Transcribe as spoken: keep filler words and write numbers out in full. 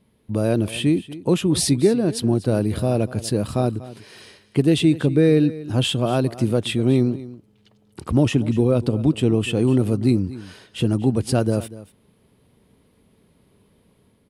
בעיה נפשית, או שהוא סיגל לעצמו את ההליכה על הקצה אחד, כדי שיקבל השראה לכתיבת שירים, כמו של גיבורי התרבות שלו, שהיו נוודים, שנגעו בצד האף.